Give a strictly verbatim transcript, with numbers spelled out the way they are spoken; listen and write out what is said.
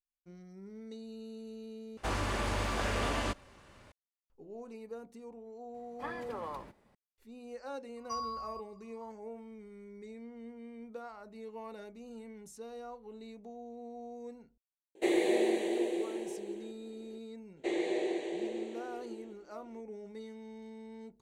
ميم غلبت الروم في أدنى الأرض وهم من بعد غلبهم سيغلبون وسنين لله الأمر من